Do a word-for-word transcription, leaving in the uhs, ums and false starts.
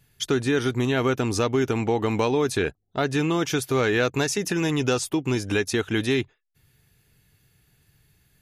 что держит меня в этом забытом Богом болоте, одиночество и относительная недоступность для тех людей,